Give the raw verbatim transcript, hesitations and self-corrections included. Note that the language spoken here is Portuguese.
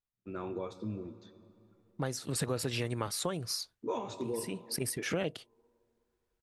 Não gosto muito. Mas você gosta de animações Gosto, em si, gosto. sem ser Shrek?